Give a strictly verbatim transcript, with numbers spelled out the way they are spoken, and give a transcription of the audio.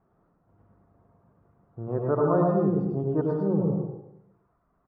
Не тормози, Сникерсни!